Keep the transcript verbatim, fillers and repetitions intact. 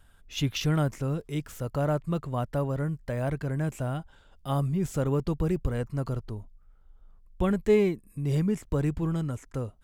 शिक्षणाचं एक सकारात्मक वातावरण तयार करण्याचा आम्ही सर्वतोपरी प्रयत्न करतो, पण ते नेहमीच परिपूर्ण नसतं.